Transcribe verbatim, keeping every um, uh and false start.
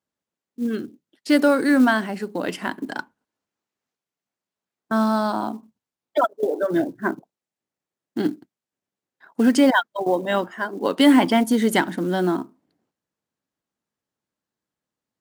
嗯，这都是日漫还是国产的？啊，这两部我都没有看过。嗯，我说这两个我没有看过，《滨海战记》是讲什么的呢？